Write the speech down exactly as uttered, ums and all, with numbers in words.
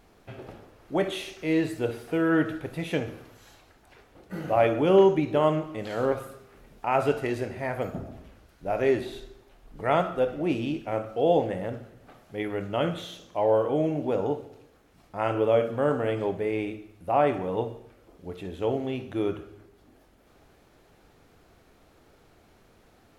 Which is the third petition? Thy will be done in earth as it is in heaven. That is, grant that we and all men may renounce our own will and without murmuring obey thy will, which is only good.